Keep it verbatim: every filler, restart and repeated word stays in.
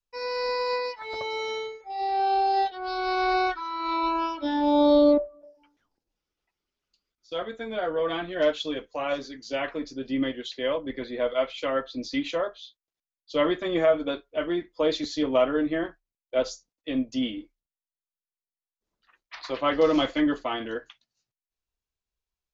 So everything that I wrote on here actually applies exactly to the D major scale because you have F sharps and C sharps. So everything you have, that every place you see a letter in here, that's in D. So if I go to my finger finder